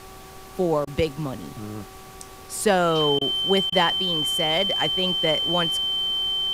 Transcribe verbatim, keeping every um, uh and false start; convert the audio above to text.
for big money. Mm. So with that being said, I think that once